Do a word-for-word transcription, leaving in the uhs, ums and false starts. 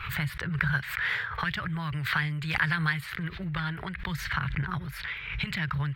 fest im Griff. Heute und morgen fallen die allermeisten U-Bahn- und Busfahrten aus. Hintergrund